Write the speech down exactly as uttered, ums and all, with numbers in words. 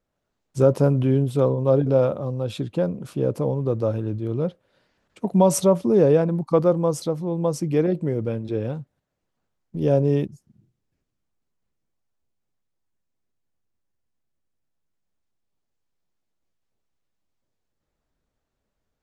Zaten düğün salonlarıyla anlaşırken fiyata onu da dahil ediyorlar. Çok masraflı ya. Yani bu kadar masraflı olması gerekmiyor bence ya. Yani